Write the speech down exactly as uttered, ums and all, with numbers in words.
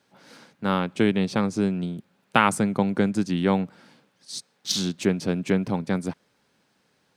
那就有点像是你大声公跟自己用纸卷成卷筒这样子。